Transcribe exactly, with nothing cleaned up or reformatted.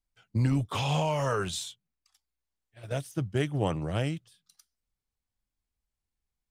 New cars. Yeah, that's the big one, right?